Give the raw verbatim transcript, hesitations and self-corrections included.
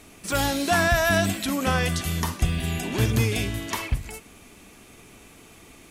Stranded tonight with me.